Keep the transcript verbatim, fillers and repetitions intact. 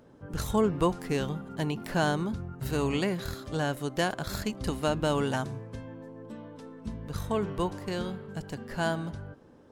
בכל בוקר אני קם והולך לעבודה הכי טובה בעולם. בכל בוקר אתה קם